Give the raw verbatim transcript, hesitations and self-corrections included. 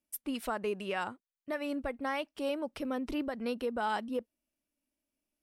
इस्तीफा दे दिया। नवीन पटनायक के मुख्यमंत्री बनने के बाद ये